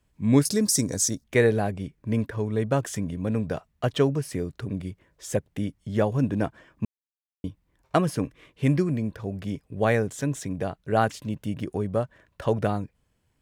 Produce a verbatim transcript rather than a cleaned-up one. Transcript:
ꯃꯨꯁꯂꯤꯝꯁꯤꯡ ꯑꯁꯤ ꯀꯦꯔꯂꯥꯒꯤ ꯅꯤꯡꯊꯧ ꯂꯩꯕꯥꯛꯁꯤꯡꯒꯤ ꯃꯅꯨꯡꯗ ꯑꯆꯧꯕ ꯁꯦꯜ ꯊꯨꯝꯒꯤ ꯁꯛꯇꯤ ꯌꯥꯎꯍꯟꯗꯨꯅ ꯑꯃꯁꯨꯡ ꯍꯤꯟꯗꯨ ꯅꯤꯡꯊꯧꯒꯤ ꯋꯥꯌꯦꯜꯁꯪꯁꯤꯡꯗ ꯔꯥꯖꯅꯤꯇꯤꯒꯤ ꯑꯣꯏꯕ ꯊꯧꯗꯥꯡ